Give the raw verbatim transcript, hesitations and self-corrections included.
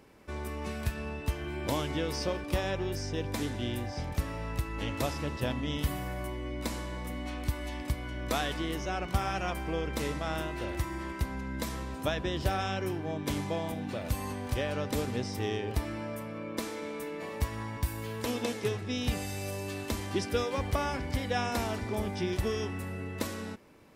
onde eu só quero ser feliz. Enrosca-te a mim, vai desarmar a flor queimada, vai beijar o homem bomba. Quero adormecer. Tudo que eu vi estou a partilhar contigo.